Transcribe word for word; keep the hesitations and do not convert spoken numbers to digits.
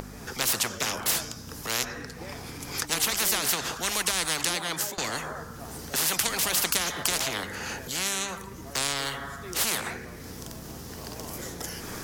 message about, right? Now check this out. So one more diagram, diagram four. This is important for us to get, get here. You are here.